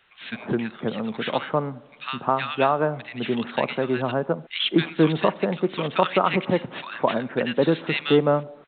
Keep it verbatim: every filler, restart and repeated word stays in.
sind, keine Ahnung, jetzt auch schon ein paar Jahre, mit denen ich Vorträge hier halte. Ich bin Softwareentwickler und Softwarearchitekt, vor allem für Embedded-Systeme.